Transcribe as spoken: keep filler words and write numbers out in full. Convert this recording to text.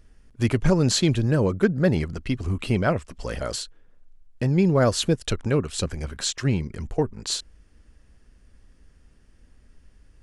The Capellans seemed to know a good many of the people who came out of the playhouse, and meanwhile Smith took note of something of extreme importance.